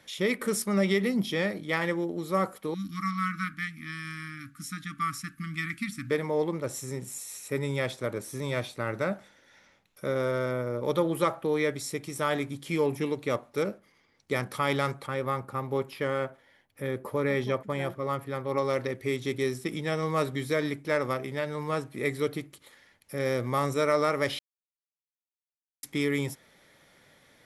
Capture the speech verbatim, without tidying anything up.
Şey kısmına gelince yani bu uzak doğu oralarda ben e, kısaca bahsetmem gerekirse benim oğlum da sizin senin yaşlarda sizin yaşlarda e, o da uzak doğuya bir sekiz aylık iki yolculuk yaptı. Yani Tayland, Tayvan, Kamboçya, e, Aa, Kore, çok Japonya güzel. falan filan oralarda epeyce gezdi. İnanılmaz güzellikler var. İnanılmaz bir egzotik e, manzaralar ve experience